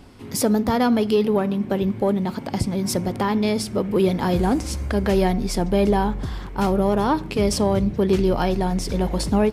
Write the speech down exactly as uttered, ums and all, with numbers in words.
Samantala, may gale warning pa rin po na nakataas ngayon sa Batanes, Babuyan Islands, Cagayan, Isabela, Aurora, Quezon, Polillo Islands, Ilocos Norte,